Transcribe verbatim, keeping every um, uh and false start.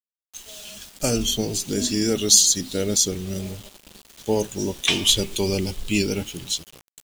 Alphonse decide resucitar a su hermano, por lo que usa toda la piedra filosofal.